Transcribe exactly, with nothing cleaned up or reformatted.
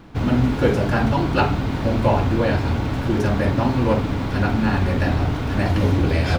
มันเกิดจากการต้องปรับองค์กรด้วยครับคือจำเป็นต้องลดพนักงานในแต่ละแผนกลงอยู่แล้ว